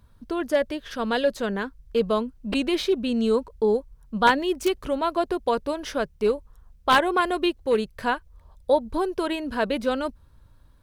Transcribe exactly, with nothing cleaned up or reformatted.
আন্তর্জাতিক সমালোচনা এবং বিদেশী বিনিয়োগ ও বাণিজ্যে ক্রমাগত পতন সত্ত্বেও পারমাণবিক পরীক্ষা অভ্যন্তরীণভাবে জনপ্রিয়।